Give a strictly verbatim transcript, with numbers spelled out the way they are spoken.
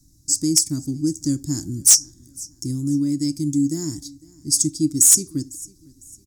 space travel with their patents. The only way they can do that is to keep it secret.